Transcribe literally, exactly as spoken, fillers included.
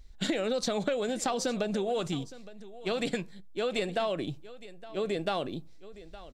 有人说陈慧文是超生本土卧体，有点有点道理，有点道理，有点道理。